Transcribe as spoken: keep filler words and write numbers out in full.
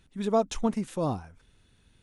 He was about twenty-five.